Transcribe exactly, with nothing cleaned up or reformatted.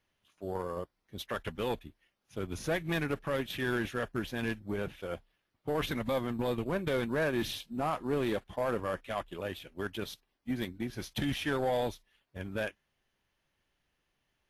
for uh, constructability. So the segmented approach here is represented with a portion above and below the window in red is not really a part of our calculation. We're just using these as two shear walls, and that